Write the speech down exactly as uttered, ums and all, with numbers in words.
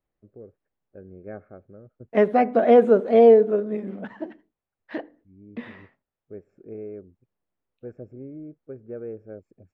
por las migajas, ¿no? Exacto, esos, esos mismos. Sí, sí, sí. Pues, eh, pues así, pues ya ves, as-